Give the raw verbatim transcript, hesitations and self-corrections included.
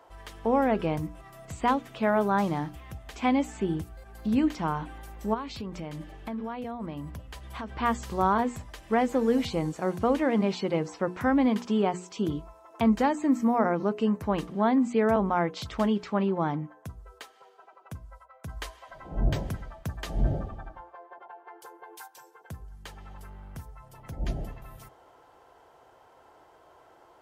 Oregon, South Carolina, Tennessee, Utah, Washington, and Wyoming have passed laws, resolutions or voter initiatives for permanent D S T, and dozens more are looking. ten March twenty twenty-one.